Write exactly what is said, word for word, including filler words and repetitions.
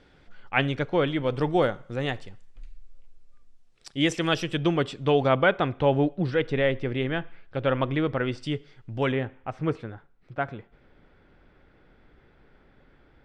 а не какое-либо другое занятие. И если вы начнете думать долго об этом, то вы уже теряете время, которое могли бы провести более осмысленно. Не так ли?